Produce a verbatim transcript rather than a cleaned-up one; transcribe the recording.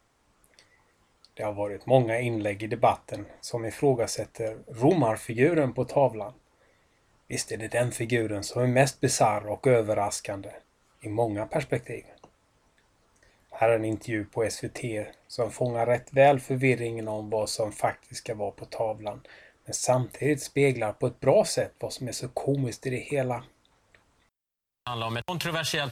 Det har varit många inlägg i debatten som ifrågasätter romarfiguren på tavlan. Visst är det den figuren som är mest bizarr och överraskande i många perspektiv. Här är en intervju på S V T som fångar rätt väl förvirringen om vad som faktiskt ska vara på tavlan, men samtidigt speglar på ett bra sätt vad som är så komiskt i det hela. Det handlar om ett kontroversiellt